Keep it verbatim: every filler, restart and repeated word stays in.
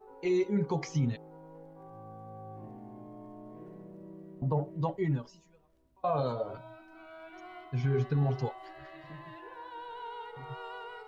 et une coccinelle. Dans, dans une heure. Si tu ne pas, euh, je, je te mange toi.